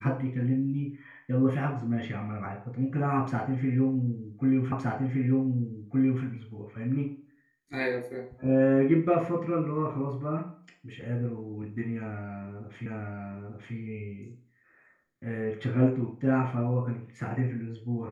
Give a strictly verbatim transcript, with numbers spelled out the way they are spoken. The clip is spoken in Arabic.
حد يكلمني يلا في حجز، ماشي يا عم انا معاك. كنت ممكن العب ساعتين في اليوم وكل يوم، في ساعتين في اليوم وكل يوم في الاسبوع، فاهمني؟ ايوه فاهم. آه، جيت بقى في فتره اللي هو خلاص بقى مش قادر، والدنيا فيها في آه، اتشغلت وبتاع، فهو كان ساعتين في الاسبوع.